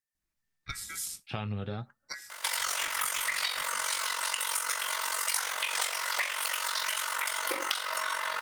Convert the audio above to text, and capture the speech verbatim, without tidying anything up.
Schon, oder?